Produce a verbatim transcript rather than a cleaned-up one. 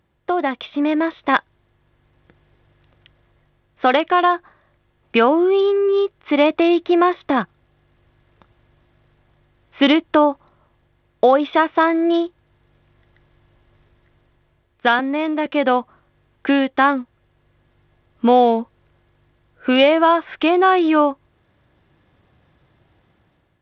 と抱きしめました。それから病院に連れて行きました。すると、お医者さんに、残念だけど、クータン、もう、笛は吹けないよ。